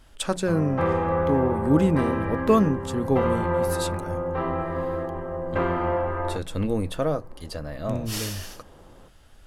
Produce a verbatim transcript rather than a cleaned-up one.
찾은 또 요리는 어떤 즐거움이 있으신가요? 제 전공이 철학이잖아요. 음, 네.